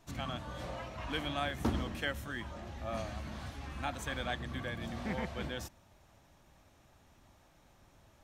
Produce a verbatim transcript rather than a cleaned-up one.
kind of living life, you know, carefree. Uh, not to say that I can do that anymore, but there's